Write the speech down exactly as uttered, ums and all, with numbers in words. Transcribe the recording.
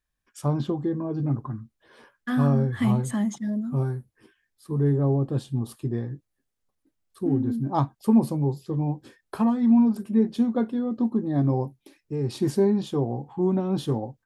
山椒系の味なのかな。ああ、はい、はい、はい、山椒の。はい。それが私も好きで、そうですね。うん。あ、そもそも、その、辛いもの好きで、中華系は特にあの、えー四川省、風南省、